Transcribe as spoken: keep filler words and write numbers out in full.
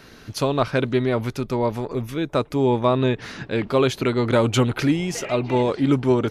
Co na herbie miał wytatuowany koleś, którego grał John Cleese, albo ilu było